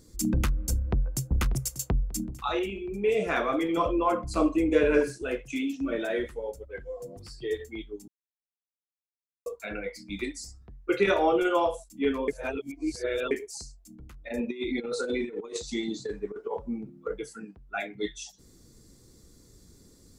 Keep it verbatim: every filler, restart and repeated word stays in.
I may have. I mean, not not something that has like changed my life or whatever, or scared me to kind of experience. But yeah, on and off, you know, it's and they, you know, suddenly their voice changed and they were talking a different language.